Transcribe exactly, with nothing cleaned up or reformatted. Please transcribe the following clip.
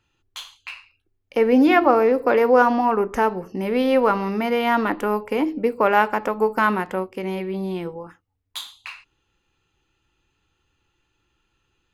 Ebinyeebwa bwe bikolebwamu olutabu ne biyiibwa mu mmere y'amatooke bikola akatogo k'amatooke n'ebinyeebwa.